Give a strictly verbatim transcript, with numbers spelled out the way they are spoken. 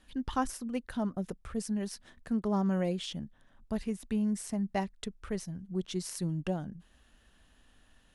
can possibly come of the prisoner's conglomeration, but his being sent back to prison, which is soon done.